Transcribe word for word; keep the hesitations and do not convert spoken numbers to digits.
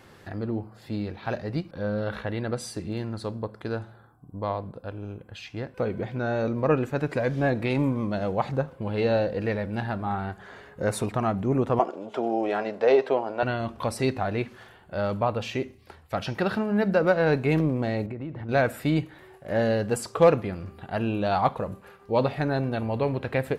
نعمله في الحلقه دي. آه خلينا بس ايه نظبط كده بعض الاشياء. طيب احنا المره اللي فاتت لعبنا جيم واحده وهي اللي لعبناها مع سلطان عبدول، وطبعا انتوا يعني اتضايقتوا ان انا قاسيت عليه بعض الشيء، فعشان كده خلونا نبدا بقى جيم جديد هنلعب فيه ذا سكوربيون العقرب. واضح هنا ان الموضوع متكافئ